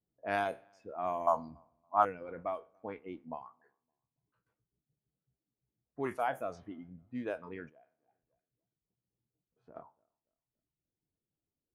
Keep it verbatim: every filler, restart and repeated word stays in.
at, um, I don't know, at about zero point eight Mach. forty-five thousand feet, you can do that in a Learjet. So.